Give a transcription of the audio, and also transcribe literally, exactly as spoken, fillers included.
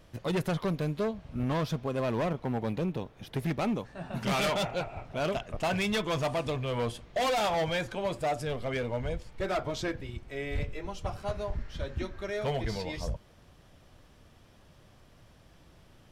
Oye, ¿estás contento? No se puede evaluar como contento. Estoy flipando. Claro, claro. Está niño con zapatos nuevos. Hola, Gómez, ¿cómo estás, señor Javier Gómez? ¿Qué tal, Ponseti? Eh, hemos bajado, o sea, yo creo ¿Cómo que, que hemos si bajado? Es...